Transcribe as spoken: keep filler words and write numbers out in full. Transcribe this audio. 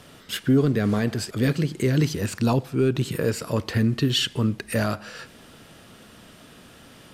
spüren, der meint es wirklich ehrlich, er ist glaubwürdig, er ist authentisch und er